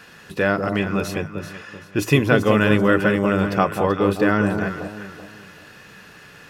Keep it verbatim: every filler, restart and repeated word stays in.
down. I mean, listen, listen, this team's not going anywhere if anyone in the top four goes down, and